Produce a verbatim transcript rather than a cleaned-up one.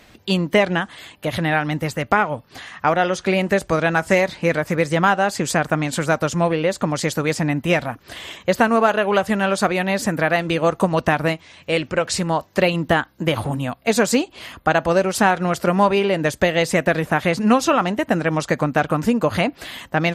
interna, que generalmente es de pago. Ahora los clientes podrán hacer y recibir llamadas y usar también sus datos móviles como si estuviesen en tierra. Esta nueva regulación en los aviones entrará en vigor como tarde el próximo treinta de junio. Eso sí, para poder usar nuestro móvil en despegues y aterrizajes no solamente tendremos que contar con cinco G, también